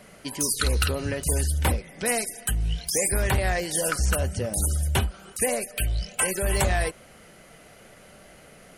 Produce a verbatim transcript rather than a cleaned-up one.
It you fake, don't let us peck. Peck, peck on the eyes of Satan. Peck, peck on the eyes.